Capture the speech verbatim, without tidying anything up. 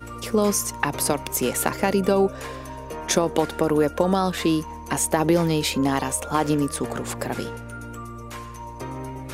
rýchlosť absorpcie sacharidov, čo podporuje pomalší a stabilnejší nárast hladiny cukru v krvi.